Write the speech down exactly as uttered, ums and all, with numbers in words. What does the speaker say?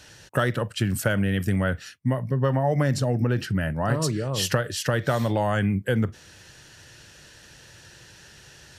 great opportunity, family and everything. My, my, but my old man's an old military man, right? Oh, yeah. Straight, straight down the line. And the